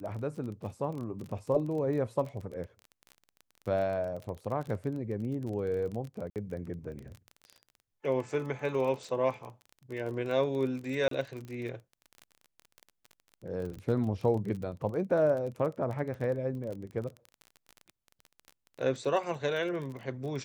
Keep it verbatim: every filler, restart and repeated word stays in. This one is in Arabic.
الاحداث اللي بتحصل بتحصل له هي في صالحه في الاخر. ف... فبصراحه كان فيلم جميل وممتع جدا جدا يعني. هو الفيلم حلو أوي بصراحة، يعني من أول دقيقة لآخر دقيقة. الفيلم مشوق جدا. طب انت اتفرجت على حاجه خيال علمي قبل كده؟ آه، بصراحة الخيال العلمي ما بحبوش